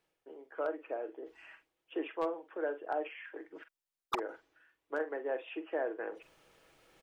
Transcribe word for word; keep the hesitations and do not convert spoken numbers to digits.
این کار کرده. چشمام پر از اشک شد. من مگر چی کردم؟